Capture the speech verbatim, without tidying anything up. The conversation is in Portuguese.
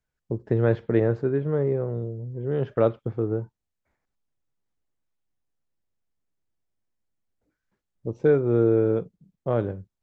O que tens mais experiência, diz-me aí um, diz-me aí uns pratos para fazer. Você de. Olha.